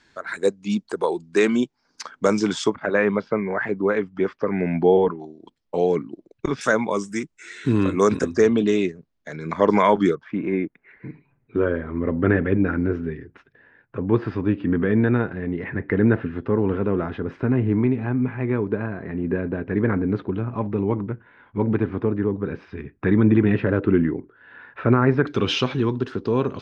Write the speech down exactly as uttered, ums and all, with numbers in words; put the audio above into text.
فالحاجات دي بتبقى قدامي. بنزل الصبح الاقي مثلا واحد واقف بيفطر ممبار وطال و... فاهم قصدي؟ امم فاللي هو انت أمم. بتعمل ايه يعني؟ نهارنا ابيض في ايه؟ لا يا عم، ربنا يبعدنا عن الناس ديت. طب بص يا صديقي، بما ان انا يعني احنا اتكلمنا في الفطار والغداء والعشاء، بس انا يهمني اهم حاجه، وده يعني ده ده تقريبا عند الناس كلها افضل وجبه. وجبه الفطار دي الوجبه الاساسيه تقريبا، دي اللي بنعيش عليها طول اليوم. فانا عايزك ترشح لي وجبه فطار